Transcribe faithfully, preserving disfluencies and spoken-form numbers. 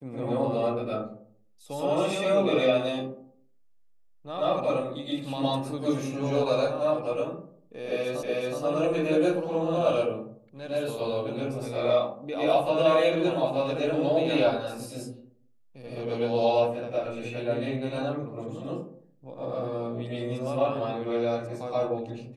Şimdi Ne oldu harbiden? Sonra Sonra şey şey olur olur yani. yani. Ne Ne yaparım? yaparım? İlk İlk mantıklı mantıklı düşünce düşünce olarak olarak ne ne yaparım? yaparım? Ee, Ee, sa- sanırım sanırım bir bir devlet devlet kurumunu kurumunu ararım. ararım. Neresi Neresi olabilir? olabilir? Mesela Mesela bir bir AFAD'ı AFAD'ı arayabilirim. arayabilirim. AFAD AFAD'a derim, derim ne ne oldu oldu yani? yani? Hani Siz Siz e, e, böyle böyle doğal doğal afetler, böyle afetlerle şeylerle şeylerle ilgilenen bir ilgilenen bir kurumsunuz. kurumsunuz. Ee, Ee, Bir bilginiz bilginiz var var mı? mı? Hani Hani böyle böyle herkes herkes kayboldu, kayboldu, gitti